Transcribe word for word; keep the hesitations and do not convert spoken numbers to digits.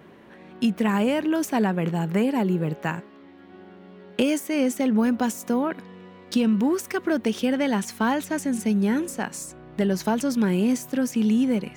y traerlos a la verdadera libertad. Ese es el buen pastor, quien busca proteger de las falsas enseñanzas, de los falsos maestros y líderes.